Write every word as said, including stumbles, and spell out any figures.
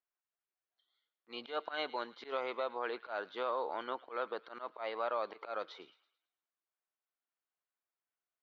ନିଜ ପାଇଁ ବଞ୍ଚି ରହିବା ଭଳି କାର୍ଯ୍ୟ ଓ ଅନୁକୂଳ ବେତନ ପାଇବାର ଅଧିକାର ଅଛି।